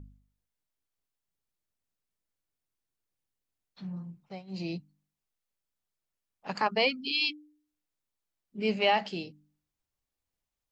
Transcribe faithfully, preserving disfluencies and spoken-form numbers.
Hum, entendi. Acabei de, de ver aqui.